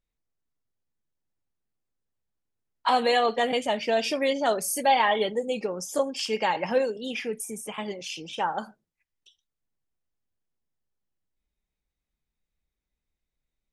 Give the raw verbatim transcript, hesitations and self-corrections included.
啊，没有，我刚才想说，是不是像有西班牙人的那种松弛感，然后又有艺术气息，还很时尚？